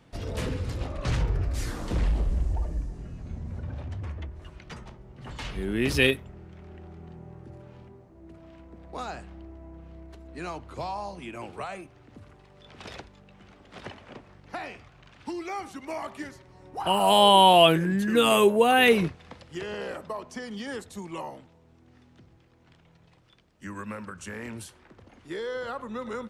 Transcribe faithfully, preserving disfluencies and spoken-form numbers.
Who is it? What? You don't call, you don't write? Hey, who loves you, Marcus? Wow. Oh, no way. Yeah, about ten years too long. You remember James? Yeah, I remember him